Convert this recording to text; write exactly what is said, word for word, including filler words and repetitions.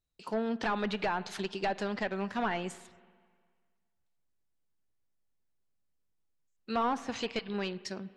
com um trauma de gato. Falei que gato eu não quero nunca mais. Nossa, fica muito.